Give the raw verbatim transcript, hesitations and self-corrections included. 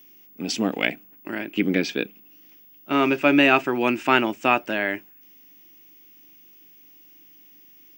in a smart way. Right. Keeping guys fit. Um, if I may offer one final thought there.